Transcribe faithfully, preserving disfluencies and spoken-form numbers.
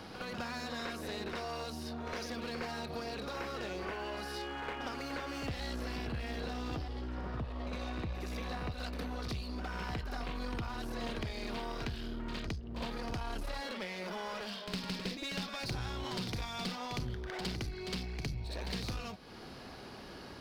Hoy van a ser dos, yo siempre me acuerdo de vos. Mami, no mires el reloj, que si la otra tuvo chimba, esta obvio va a ser mejor, obvio va a ser mejor. Y la pasamos cabrón, sé que solo